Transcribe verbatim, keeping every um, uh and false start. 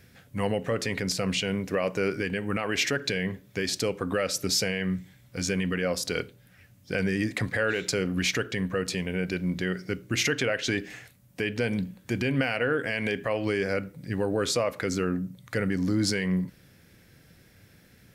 normal protein consumption throughout the, they were not restricting, they still progressed the same as anybody else did. And they compared it to restricting protein, and it didn't do it. The restricted actually, they didn't, they didn't matter, and they probably had, were worse off because they're going to be losing